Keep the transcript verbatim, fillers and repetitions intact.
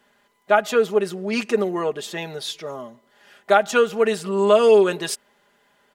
God chose what is weak in the world to shame the strong. God chose what is low and to